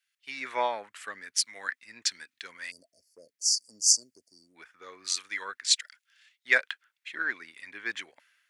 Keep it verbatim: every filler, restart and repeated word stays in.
He evolved from its more intimate domain effects in sympathy with those of the orchestra, yet purely individual.